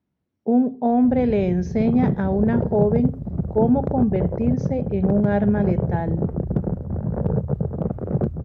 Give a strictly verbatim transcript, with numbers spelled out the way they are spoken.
Un hombre le enseña a una joven cómo convertirse en un arma letal.